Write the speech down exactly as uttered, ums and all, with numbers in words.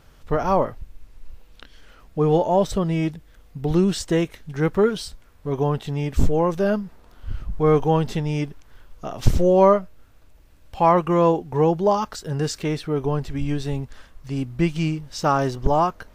per hour. We will also need blue stake drippers. We're going to need four of them. We're going to need uh, four Pargrow grow blocks. In this case, we're going to be using the Biggie size block.